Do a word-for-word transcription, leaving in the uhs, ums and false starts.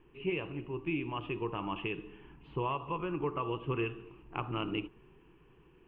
খেয়ে আপনি প্রতি মাসে গোটা মাসের সওয়াব পাবেন, গোটা বছরের আপনার নেকি।